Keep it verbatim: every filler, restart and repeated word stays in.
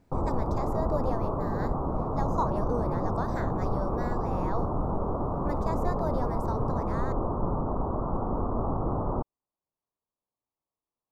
แต่มันแค่เสื้อตัวเดียวเองนะแล้วของอย่างอื่นนะเราก็หามาเยอะมากแล้วมันแค่เสื้อตัวเดียวมันซ้อมต่อได้